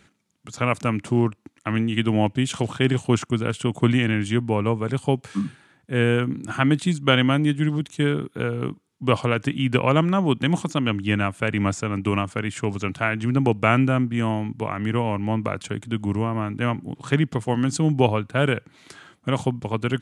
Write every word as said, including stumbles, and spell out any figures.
مثلا رفتم تور همین یکی دو ماه پیش، خب خیلی خوش گذشت و کلی انرژی بالا، ولی خب همه چیز برای من یه جوری بود که به حالت ایدئالم نبود. نمیخواستم بیام یه نفری مثلا دو نفری شو بزنم، ترجیح میدم با بندم بیام، با امیر و آرمان بچه‌ای که تو گروه هم خیلی پرفورمنسمون باحال‌تره، ولی خب به خاطر